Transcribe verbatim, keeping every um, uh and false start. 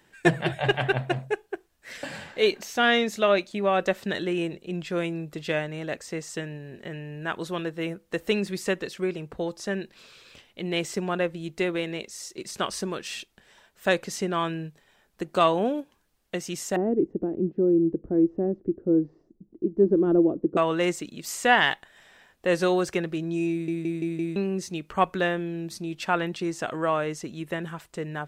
It sounds like you are definitely in, enjoying the journey, Alexis, and, and that was one of the, the things we said that's really important in this. In whatever you're doing, it's it's not so much focusing on the goal, as you said. It's about enjoying the process, because it doesn't matter what the goal is that you've set. There's always going to be new things, new problems, new challenges that arise that you then have to navigate.